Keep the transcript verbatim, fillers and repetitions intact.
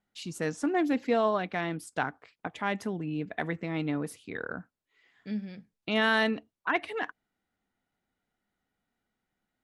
She says, sometimes I feel like I'm stuck. I've tried to leave. Everything I know is here. Mm-hmm. And I can,